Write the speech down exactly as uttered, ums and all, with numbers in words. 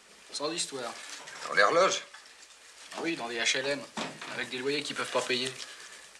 Sans histoire. Dans l'horloge? Oui, dans des H L M, avec des loyers qu'ils peuvent pas payer.